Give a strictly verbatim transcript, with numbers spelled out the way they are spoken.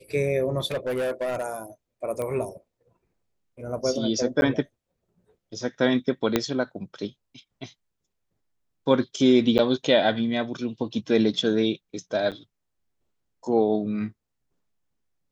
que uno se la puede llevar para, para todos lados. Y no la puede Sí, exactamente, exactamente por eso la compré. Porque digamos que a mí me aburre un poquito el hecho de estar con,